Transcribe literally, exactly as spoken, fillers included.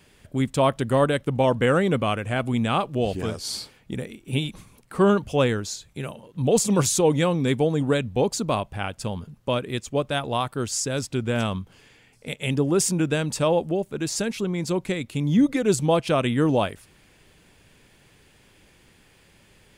We've talked to Gardek the Barbarian about it, have we not, Wolf? Yes. You know, he current players, you know, most of them are so young they've only read books about Pat Tillman, but it's what that locker says to them. And to listen to them tell it, Wolf, it essentially means, okay, can you get as much out of your life